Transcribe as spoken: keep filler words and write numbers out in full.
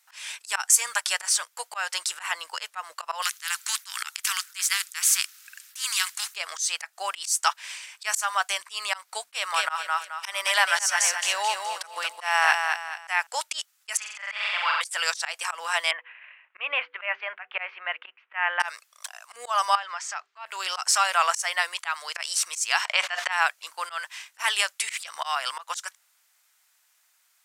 Ja sen takia tässä on koko ajan jotenkin vähän niin kuin epämukava olla täällä kotona, että haluttiin näyttää se Tinjan kokemus siitä kodista. Ja samaten Tinjan kokemana hänen elämässään ei oikein ole muuta kuin tämä, tämä koti ja sitten teidän voimistelu, jossa äiti haluaa hänen menestyvä ja sen takia esimerkiksi täällä muualla maailmassa kaduilla, sairaalassa ei näy mitään muita ihmisiä, että tämä niin kun on vähän liian tyhjä maailma, koska